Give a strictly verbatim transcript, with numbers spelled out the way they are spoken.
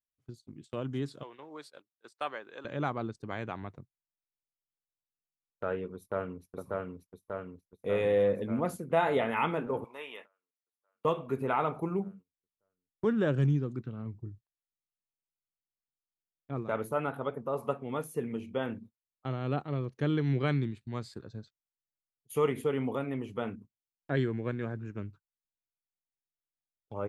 بس سؤال بيس او نو واسأل استبعد ال- العب على الاستبعاد عامة. طيب استنى استنى استنى استنى آه الممثل ده يعني عمل اغنيه ضجت العالم كله. كل اغانيه ضجت العالم كله. يلا طب استنى خلي بالك، انت قصدك ممثل مش باند. انا لا انا بتكلم مغني مش ممثل اساسا. سوري سوري مغني مش باند. ايوه مغني واحد مش باند. طيب